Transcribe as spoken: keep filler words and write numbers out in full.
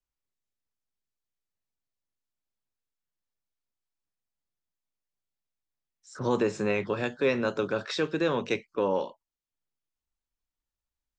そうですね。ごひゃくえんだと学食でも結構